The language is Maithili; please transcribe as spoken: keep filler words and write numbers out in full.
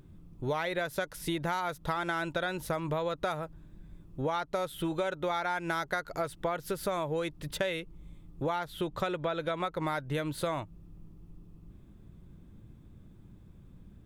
वायरसक सीधा स्थानान्तरण सम्भवतः वा तऽ सुगर द्वारा नाकक स्पर्शसँ होइत छै वा सूखल बलगमक माध्यमसँ।